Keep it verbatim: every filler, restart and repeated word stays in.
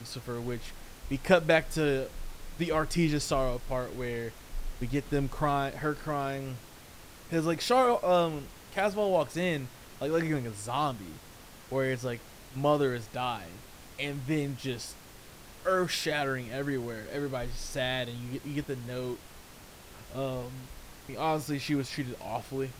Lucifer, which we cut back to the Artesia sorrow part where we get them crying, her crying, because like Char, um, Caswell walks in like like like a zombie, where it's like mother has died, and then just earth shattering everywhere. Everybody's sad, and you get you get the note. Um, I mean, honestly, she was treated awfully